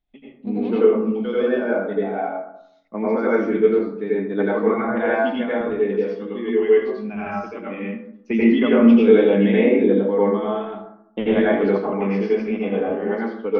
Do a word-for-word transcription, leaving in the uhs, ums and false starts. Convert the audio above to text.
Ujú. mucho, mucho de la, de la, vamos a decir, de, los, de, de la forma gráfica de, de hacer los videojuegos nace también, se inspira mucho del anime y de la forma en la que los japoneses en general juegan sus